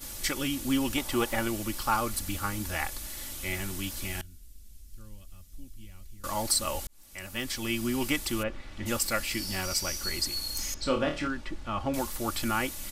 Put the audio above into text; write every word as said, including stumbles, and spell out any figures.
Fortunately, we will get to it, and there will be clouds behind that. And we can throw a, a poopy out here also. And eventually, we will get to it, and he'll start shooting at us like crazy. So that's your uh, homework for tonight.